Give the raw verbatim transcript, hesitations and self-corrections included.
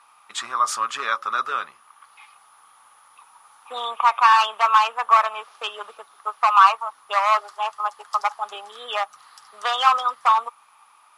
Em relação à dieta, né, Dani? Sim, Cacá, ainda mais agora nesse período que as pessoas estão mais ansiosas, né, por uma questão da pandemia, vem aumentando